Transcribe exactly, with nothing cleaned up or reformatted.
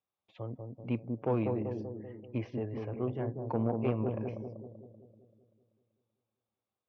Son dipoides y se desarrollan como hembras.